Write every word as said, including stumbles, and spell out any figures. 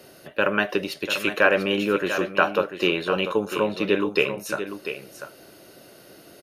permette di specificare meglio il risultato atteso nei confronti dell'utenza.